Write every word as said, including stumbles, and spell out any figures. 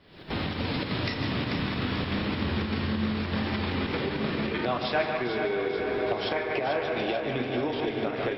Dans chaque, euh, dans chaque cage, il y a une tour,